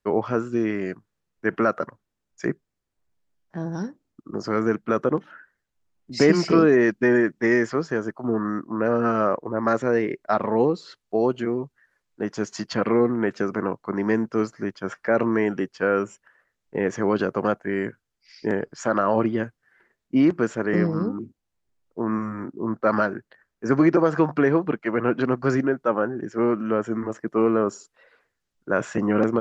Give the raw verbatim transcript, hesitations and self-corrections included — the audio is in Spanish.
hojas de, de plátano, ¿sí? Ah, Las hojas del plátano. sí, Dentro sí. de, de- de eso se hace como un- una, una masa de arroz, pollo, le echas chicharrón, le echas, bueno, condimentos, le echas carne, le echas eh, cebolla, tomate, eh, zanahoria y pues sale Mm, un, un, un tamal. Es un poquito más complejo porque, bueno, yo no cocino el tamal, eso lo hacen más que todo las, las señoras